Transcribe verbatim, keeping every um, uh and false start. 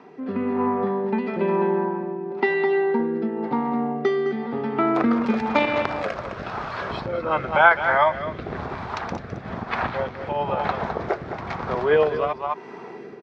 Start on the back now. Go ahead and pull the, the wheels off.